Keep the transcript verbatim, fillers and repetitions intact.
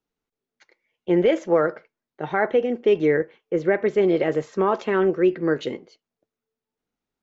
In this work, the Harpagon figure is represented as a small-town Greek merchant.